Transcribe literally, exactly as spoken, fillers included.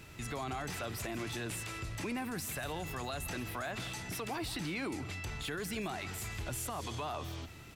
These go on our sub sandwiches. We never settle for less than fresh, so why should you? Jersey Mike's, a sub above.